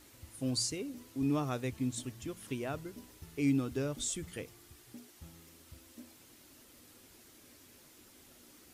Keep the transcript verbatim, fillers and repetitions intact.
foncé ou noir avec une structure friable et une odeur sucrée.